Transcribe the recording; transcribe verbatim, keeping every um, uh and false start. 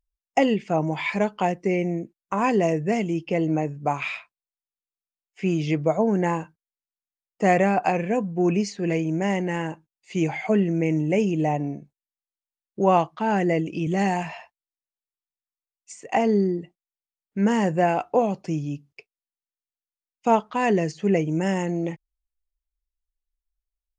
ألف محرقة على ذلك المذبح. في جبعون تراءى الرب لسليمان في حلم ليلا، وقال الإله: اسأل ماذا أعطيك. فقال سليمان: